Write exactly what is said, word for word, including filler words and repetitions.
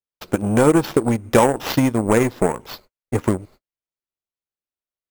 But notice that we don't see the waveforms. If we